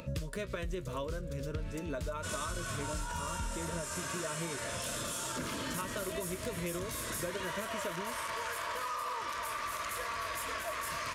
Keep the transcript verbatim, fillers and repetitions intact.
मूंखे पंहिंजे भाउरनि भेनरुनि जे लगातार भेड़नि खां चिढ़ अची थी आहे। छा त रुगो हिकु भेरो गॾु नथा थी सघूं?